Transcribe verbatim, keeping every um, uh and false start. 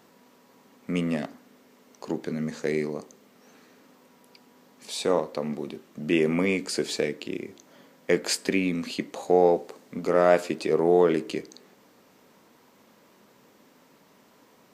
меня, Крупина Михаила. Все там будет. би эм икс и всякие. Экстрим, хип-хоп, граффити, ролики.